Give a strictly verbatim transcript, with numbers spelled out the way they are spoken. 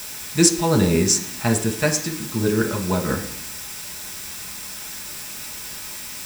This polonaise has the festive glitter of Weber.